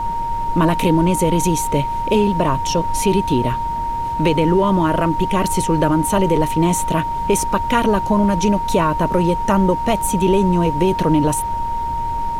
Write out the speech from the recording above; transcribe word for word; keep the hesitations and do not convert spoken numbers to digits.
Ma la cremonese resiste e il braccio si ritira. Vede l'uomo arrampicarsi sul davanzale della finestra e spaccarla con una ginocchiata, proiettando pezzi di legno e vetro nella stanza.